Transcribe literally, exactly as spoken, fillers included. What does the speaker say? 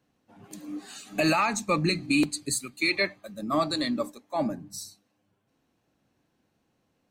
A large public beach is located at the northern end of the commons.